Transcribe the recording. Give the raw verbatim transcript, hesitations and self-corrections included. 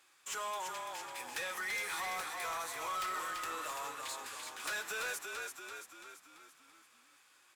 And every heart God's word belongs. Let the